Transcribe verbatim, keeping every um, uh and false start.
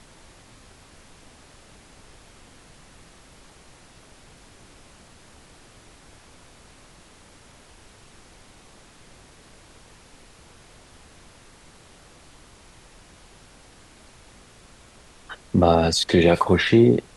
Bah, ce que j'ai accroché,